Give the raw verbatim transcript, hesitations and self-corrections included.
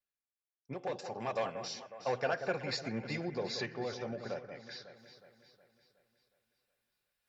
No pot formar, doncs, el caràcter distintiu dels segles democràtics.